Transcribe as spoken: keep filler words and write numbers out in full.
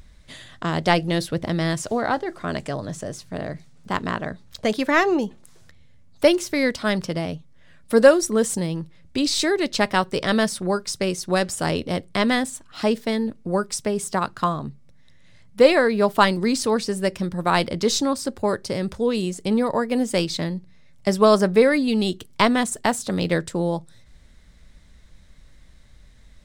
uh, diagnosed with M S or other chronic illnesses for that matter. Thank you for having me. Thanks for your time today. For those listening, be sure to check out the M S Workspace website at m s dash workspace dot com. There, you'll find resources that can provide additional support to employees in your organization, as well as a very unique M S Estimator tool